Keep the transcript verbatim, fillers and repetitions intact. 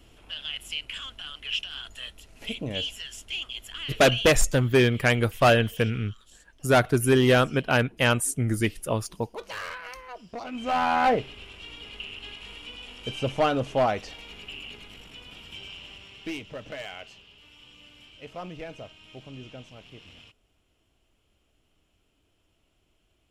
Bereits den Countdown gestartet. Dieses Ding ins All bei bestem Willen keinen Gefallen finden, sagte Silja mit einem ernsten Gesichtsausdruck. Banzai! It's the final fight. Be prepared. Ich frage mich ernsthaft, wo kommen diese ganzen Raketen her?